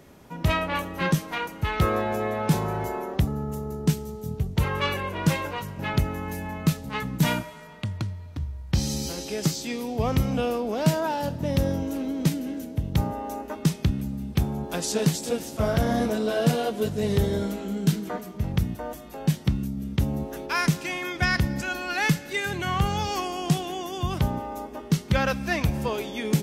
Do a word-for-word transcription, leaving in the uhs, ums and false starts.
Guess you wonder where I've been. I searched to find the love within. I came back to let you know, got a thing for you